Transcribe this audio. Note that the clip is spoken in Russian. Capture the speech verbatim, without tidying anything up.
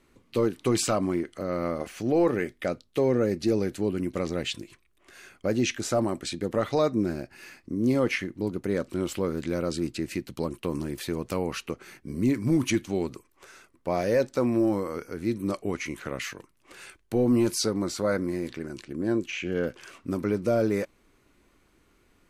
той, той самой э, флоры, которая делает воду непрозрачной. Водичка сама по себе прохладная, не очень благоприятные условия для развития фитопланктона и всего того, что мутит воду. Поэтому видно очень хорошо. Помнится, мы с вами, Климент Климентович, наблюдали